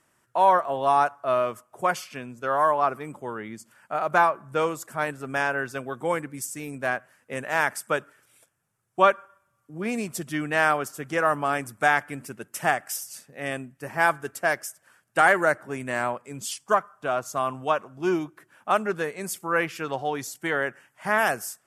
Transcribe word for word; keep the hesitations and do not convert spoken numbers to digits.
are a lot of questions, there are a lot of inquiries uh, about those kinds of matters, and we're going to be seeing that in Acts. But what we need to do now is to get our minds back into the text and to have the text directly now instruct us on what Luke, under the inspiration of the Holy Spirit, has